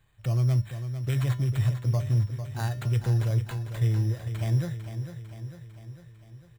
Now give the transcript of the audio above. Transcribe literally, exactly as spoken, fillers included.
Donovan, they just need to hit the button uh, to get those out to Kendra.